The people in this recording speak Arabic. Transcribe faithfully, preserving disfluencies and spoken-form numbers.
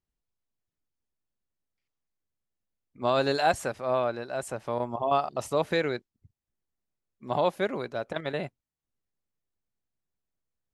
ما هو للاسف اه للاسف هو ما هو اصل هو فيرود. ما هو فيرود هتعمل ايه؟